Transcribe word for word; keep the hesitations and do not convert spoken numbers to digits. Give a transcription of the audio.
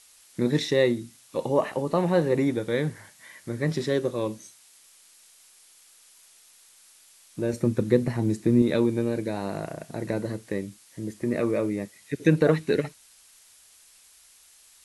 من غير شاي. هو هو طعمه حاجه غريبه، فاهم؟ ما كانش شاي ده خالص. لا يا اسطى، انت بجد حمستني قوي ان انا ارجع ارجع دهب تاني، حمستني قوي قوي يعني. شفت انت رحت رحت